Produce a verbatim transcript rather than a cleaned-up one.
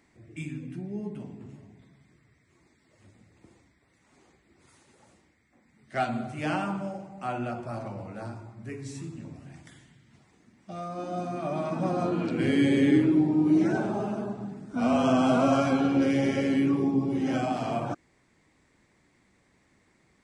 il tuo dono. Cantiamo alla parola del Signore. Alleluia, alleluia.